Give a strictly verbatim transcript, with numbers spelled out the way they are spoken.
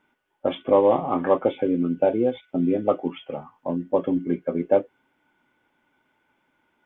Es troba en roques sedimentàries també en lacustre, on pot omplir cavitats.